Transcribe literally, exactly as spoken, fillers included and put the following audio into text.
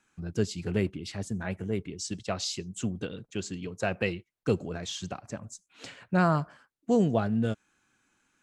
的这几个类别，现在是哪一个类别是比较显著的，就是有在被各国来施打这样子。那问完了